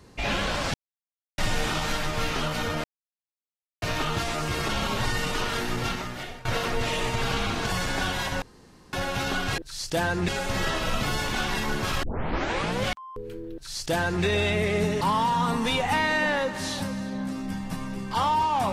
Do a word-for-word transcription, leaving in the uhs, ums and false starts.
Stand. Standing on the edge of